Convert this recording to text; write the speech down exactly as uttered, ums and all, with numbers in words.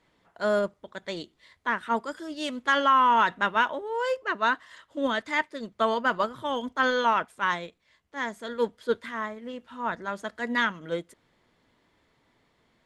เออปกติแต่เขาก็คือยิ้มตลอดแบบว่าโอ๊ยแบบว่าหัวแทบถึงโต๊ะแบบว่าโค้งตลอดไฟแต่สรุปสุดท้ายรีพอร์ตเราสักกระหน่ำเลย